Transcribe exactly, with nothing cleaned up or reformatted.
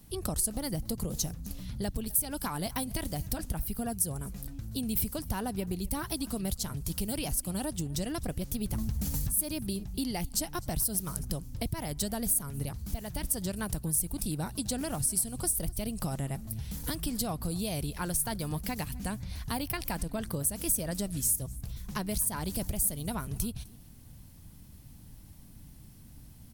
in corso Benedetto Croce. La polizia locale ha interdetto al traffico la zona. In difficoltà la viabilità ed i commercianti che non riescono a raggiungere la propria attività. Serie B, il Lecce ha perso smalto e pareggia ad Alessandria. Per la terza giornata consecutiva i giallorossi sono costretti a rincorrere. Anche il gioco ieri allo stadio Moccagatta ha ricalcato qualcosa che si era già visto. Avversari che pressano in avanti